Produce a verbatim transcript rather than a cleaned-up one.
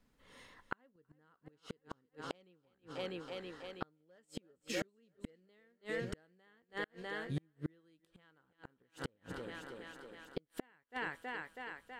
I would not wish it on anyone, anyone, anyone, anyone unless you have truly been there, there done that, done that, you really cannot understand. In fact, fact, fact, fact, fact.